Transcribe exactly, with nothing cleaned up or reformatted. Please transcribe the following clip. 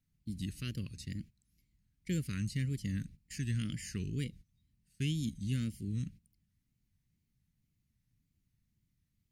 以及发多少钱。这个法案签署前，世界上首位非裔医疗服务